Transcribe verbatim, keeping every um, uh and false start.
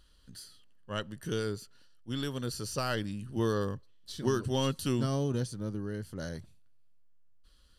right? Because we live in a society where She we're going to. No, that's another red flag.